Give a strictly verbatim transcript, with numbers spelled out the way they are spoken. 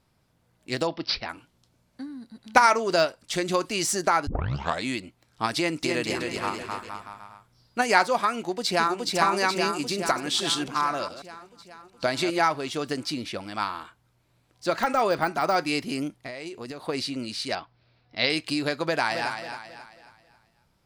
也都不强。嗯，大陆的全球第四大的海运啊，今天跌了两趴。那亚洲航运股不强，不强，长阳明已经涨了四十趴了。短线压回修正进熊的嘛，只要看到尾盘打到跌停，哎，我就会心一笑，哎，机会又要来啊！